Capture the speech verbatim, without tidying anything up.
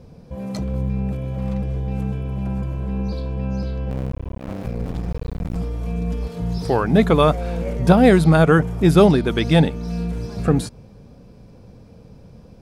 For Nicola, Dyer's matter is only the beginning. From